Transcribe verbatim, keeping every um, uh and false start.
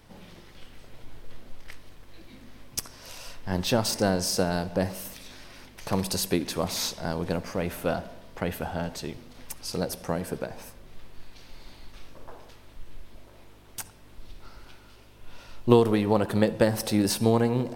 And just as uh, Beth comes to speak to us, uh, we're going to pray for pray for her too. So let's pray for Beth. Lord, we want to commit Beth to you this morning